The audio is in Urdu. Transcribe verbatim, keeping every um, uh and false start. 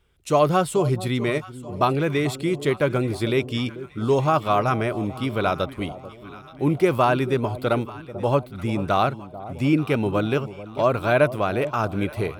چودہ سو ہجری میں بنگلہ دیش کی چیٹاگنگ ضلع کی لوہاغاڑا میں ان کی ولادت ہوئی ان کے والد محترم بہت دیندار، دین کے مبلغ اور غیرت والے آدمی تھے۔